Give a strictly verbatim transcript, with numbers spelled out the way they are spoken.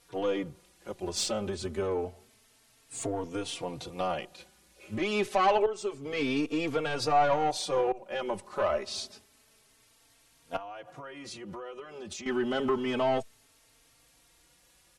played a couple of Sundays ago for this one tonight. Be ye followers of me, even as I also am of Christ. Now I praise you, brethren, that ye remember me in all